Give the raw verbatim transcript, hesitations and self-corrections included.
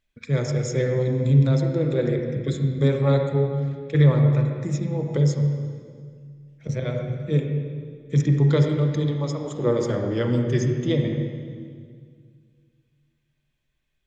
que hace aseo en un gimnasio, pero en realidad el tipo es un berraco que levanta altísimo peso. O sea, el, el tipo casi no tiene masa muscular, o sea, obviamente sí tiene.